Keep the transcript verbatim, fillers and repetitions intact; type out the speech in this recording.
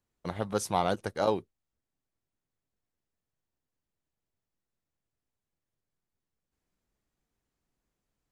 انا احب اسمع عن عيلتك قوي.